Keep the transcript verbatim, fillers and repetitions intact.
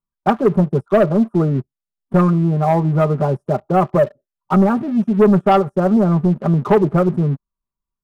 That's what takes a squad. Thankfully, Tony and all these other guys stepped up. But, I mean, I think you should give him a shot at seventy. I don't think, I mean, Colby Covington